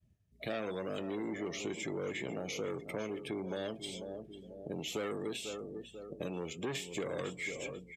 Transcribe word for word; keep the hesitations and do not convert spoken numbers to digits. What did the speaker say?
kind of an unusual situation. I served twenty-two months in service and was discharged